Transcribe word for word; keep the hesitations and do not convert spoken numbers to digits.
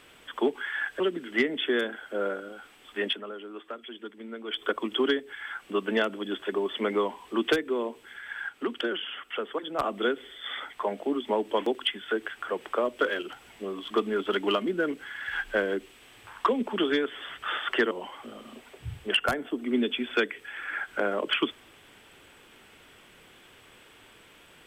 Może być zdjęcie, zdjęcie należy dostarczyć do Gminnego Ośrodka Kultury do dnia dwudziestego ósmego lutego lub też przesłać na adres konkurs małpa bokcisek kropka p l. Zgodnie z regulaminem konkurs jest skierowany mieszkańców gminy Cisek od szóstego